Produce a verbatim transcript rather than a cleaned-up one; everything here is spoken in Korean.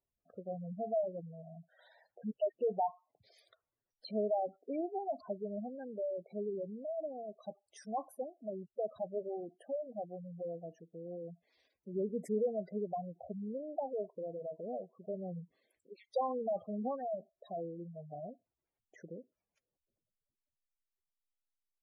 그거는 해봐야겠네요. 근데 또 막 제가 일본에 가기는 했는데 되게 옛날에 가, 중학생? 막 이때 가보고 처음 가보는 거여가지고 얘기 들으면 되게 많이 겁는다고 그러더라고요. 그거는 입장이나 동선에 다 올린 건가요? 주로?